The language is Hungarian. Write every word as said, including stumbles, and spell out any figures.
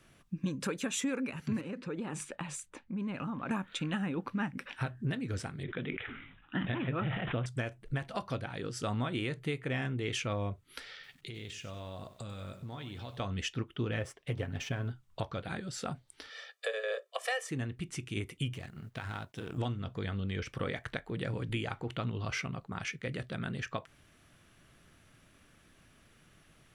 mint hogyha sürgetnéd, hogy ezt, ezt minél hamarabb csináljuk meg. Hát nem igazán működik. Ez az, mert, mert akadályozza a mai értékrend és a, és a, a mai hatalmi struktúra ezt egyenesen akadályozza. A felszínen picikét igen, tehát vannak olyan uniós projektek, ugye, hogy diákok tanulhassanak másik egyetemen, és kap